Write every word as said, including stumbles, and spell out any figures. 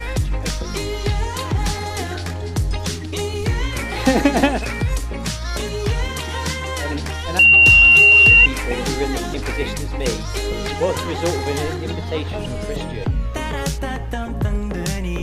People in the same position as me. What's the result of an invitation from Christian?